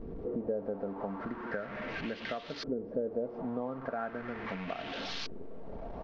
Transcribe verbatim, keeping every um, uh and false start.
de, de, del conflicte, les tropes franceses no entraren en combat.